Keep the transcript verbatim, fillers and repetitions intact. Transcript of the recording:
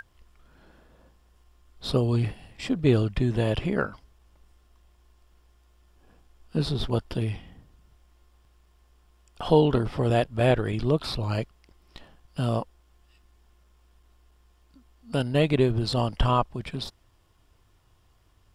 So we should be able to do that here. This is what the holder for that battery looks like. Now, the negative is on top, which is